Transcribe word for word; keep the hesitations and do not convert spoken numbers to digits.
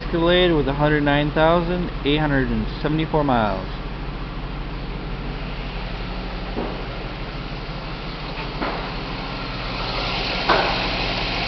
Escalade with one hundred nine thousand eight hundred seventy-four miles.